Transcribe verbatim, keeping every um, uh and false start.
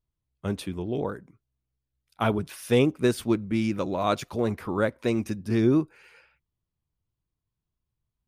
unto the Lord. I would think this would be the logical and correct thing to do.